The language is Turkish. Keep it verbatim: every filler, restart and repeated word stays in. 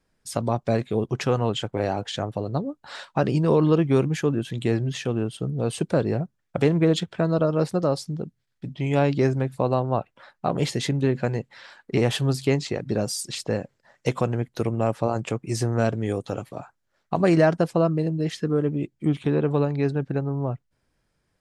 Sabah belki o- uçağın olacak veya akşam falan ama hani yine oraları görmüş oluyorsun, gezmiş oluyorsun. Ya süper ya. Ya benim gelecek planlar arasında da aslında bir dünyayı gezmek falan var. Ama işte şimdilik hani yaşımız genç ya, biraz işte ekonomik durumlar falan çok izin vermiyor o tarafa. Ama ileride falan benim de işte böyle bir ülkeleri falan gezme planım var.